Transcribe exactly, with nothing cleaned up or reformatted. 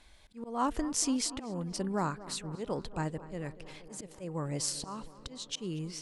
You will often see stones and rocks riddled by the Piddock as if they were as soft as cheese.